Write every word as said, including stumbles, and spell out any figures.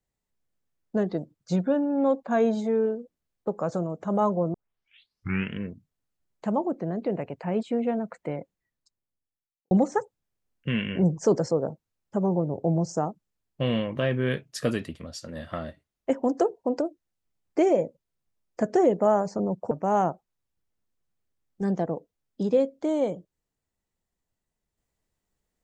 なんていう、自分の体重とか、その卵の、うんうん、卵ってなんていうんだっけ、体重じゃなくて、重さ、うんうん、うん、そうだそうだ。卵の重さ。うん、だいぶ近づいてきましたね。はい。え、本当本当で、例えば、その子は、なんだろう、入れて、